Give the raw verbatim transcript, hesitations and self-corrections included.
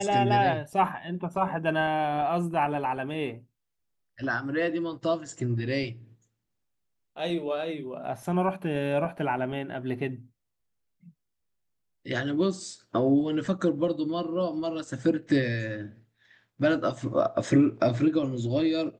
لا لا، اسكندريه. صح انت صح، ده انا قصدي على العلمية. العمريه دي منطقه في اسكندريه. ايوه ايوه، اصل انا رحت رحت العلمين قبل كده. يعني بص، او نفكر برضو مره مره سافرت آه، بلد أفر... أفر... افريقيا وانا صغير.